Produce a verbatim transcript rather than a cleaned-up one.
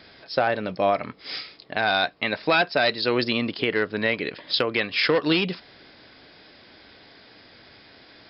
side and the bottom. Uh, and the flat side is always the indicator of the negative. So again, short lead,